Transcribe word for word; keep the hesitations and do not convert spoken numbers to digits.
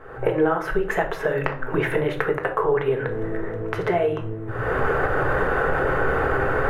In last week's episode, we finished with accordion. Today,